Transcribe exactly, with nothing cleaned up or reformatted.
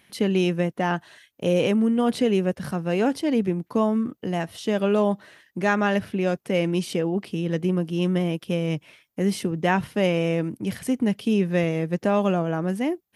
שלי ואת האמונות שלי ואת החוויות שלי, במקום לאפשר לו גם א' להיות מי שהוא, כי ילדים מגיעים כאיזשהו דף יחסית נקי וטהור לעולם הזה.